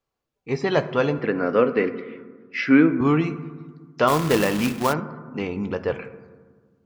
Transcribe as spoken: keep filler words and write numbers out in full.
Es el actual entrenador del Shrewsbury Town de la League One de Inglaterra.